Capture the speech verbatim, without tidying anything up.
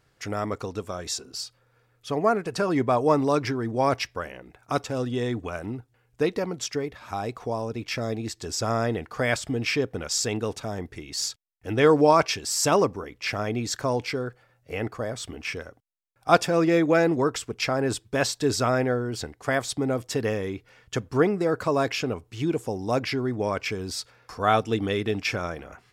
astronomical devices. So I wanted to tell you about one luxury watch brand, Atelier Wen. They demonstrate high-quality Chinese design and craftsmanship in a single timepiece, and their watches celebrate Chinese culture and craftsmanship. Atelier Wen works with China's best designers and craftsmen of today to bring their collection of beautiful luxury watches proudly made in China.